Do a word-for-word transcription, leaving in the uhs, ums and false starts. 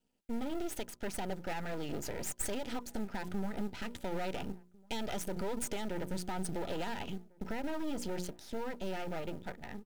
ninety-six percent of Grammarly users say it helps them craft more impactful writing. And as the gold standard of responsible A I, Grammarly is your secure A I writing partner.